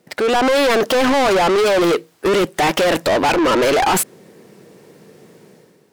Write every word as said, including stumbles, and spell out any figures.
Kyllä meidän keho ja mieli yrittää kertoa varmaan meille asioita.